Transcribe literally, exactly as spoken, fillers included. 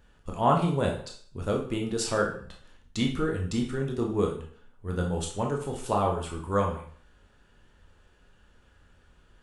But on he went, without being disheartened, deeper and deeper into the wood, where the most wonderful flowers were growing.